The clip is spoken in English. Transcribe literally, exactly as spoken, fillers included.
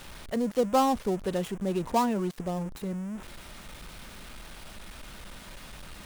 and if the bar thought that I should make inquiries about him.